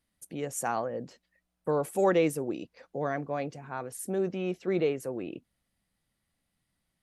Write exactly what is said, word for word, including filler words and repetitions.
be a salad for four days a week, or I'm going to have a smoothie three days a week.